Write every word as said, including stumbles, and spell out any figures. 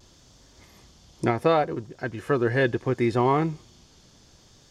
Now I thought it would, I'd be further ahead to put these on,